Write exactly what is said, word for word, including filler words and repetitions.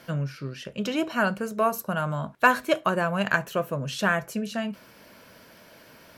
اون شروع شه. اینجا یه پرانتز باز کنم ها. وقتی آدمای اطرافمون شرطی میشن